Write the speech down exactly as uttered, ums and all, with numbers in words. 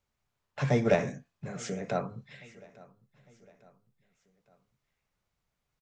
高いぐらいなんですよね、多分。